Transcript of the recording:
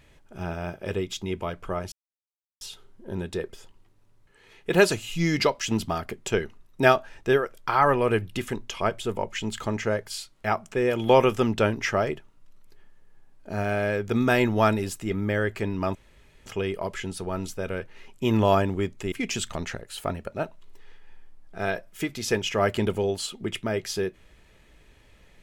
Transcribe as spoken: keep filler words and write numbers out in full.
uh, at each nearby price in the depth. It has a huge options market too. Now, there are a lot of different types of options contracts out there. A lot of them don't trade. Uh, the main one is the American monthly options, the ones that are in line with the futures contracts. Funny about that. Uh, fifty cent strike intervals, which makes it